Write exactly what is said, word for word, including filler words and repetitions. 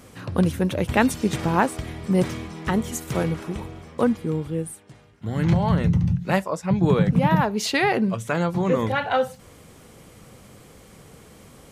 Und ich wünsche euch ganz viel Spaß mit Antjes Freundebuch und Joris. Moin, moin. Live aus Hamburg. Ja, wie schön. Aus deiner Wohnung. Du bist gerade aus